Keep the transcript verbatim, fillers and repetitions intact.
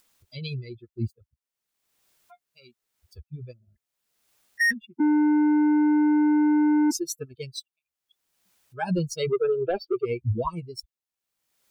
any major police department. Hey, it's a few bad system against change. Rather than say we're going to investigate why this